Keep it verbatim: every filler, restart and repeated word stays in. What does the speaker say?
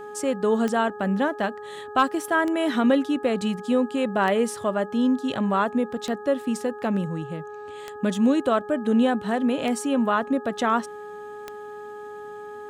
से दो हज़ार पंद्रह तक पाकिस्तान में हमल की पेचीदगियों के बायस ख़वातीन की अमवात में पचहत्तर फीसद कमी हुई है। मजमूई तौर पर दुनिया भर में ऐसी अमवात में पचास